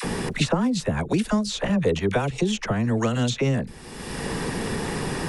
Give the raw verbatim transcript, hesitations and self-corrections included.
Besides that, we felt savage about his trying to run us in.